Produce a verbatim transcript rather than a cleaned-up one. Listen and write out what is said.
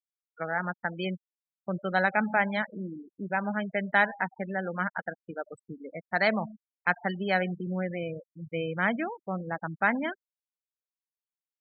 programas también con toda la campaña y, y vamos a intentar hacerla lo más atractiva posible. Estaremos hasta el día veintinueve de mayo con la campaña